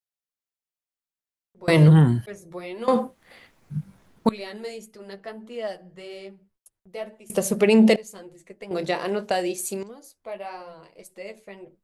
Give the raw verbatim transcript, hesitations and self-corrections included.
Bueno, Mm, pues bueno, Julián, me diste una cantidad de, de artistas súper interesantes que tengo ya anotadísimos para este de Fen-